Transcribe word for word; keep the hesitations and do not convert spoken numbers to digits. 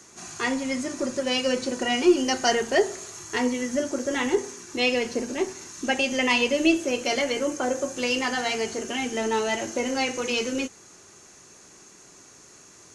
அஞ்சு விசில் கொடுத்து வேக வச்சுருக்கிறேன்னு இந்த பருப்பு அஞ்சு விசில் கொடுத்து நான் வேக வச்சுருக்கிறேன். பட் இதில் நான் எதுவுமே சேர்க்கலை, வெறும் பருப்பு பிளெயினாக தான் வேக வச்சுருக்கிறேன். இதில் நான் வேறு பெருங்காய பொடி எதுவுமே